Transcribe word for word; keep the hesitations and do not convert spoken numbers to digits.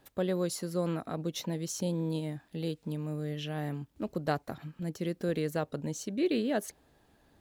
В полевой сезон, обычно весенний, летний, мы выезжаем ну, куда-то на территории Западной Сибири и от